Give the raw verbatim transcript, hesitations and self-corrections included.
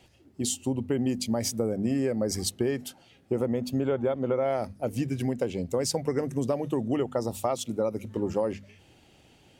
Isso tudo permite mais cidadania, mais respeito e, obviamente, melhorar, melhorar a vida de muita gente. Então, esse é um programa que nos dá muito orgulho, é o Casa Fácil, liderado aqui pelo Jorge.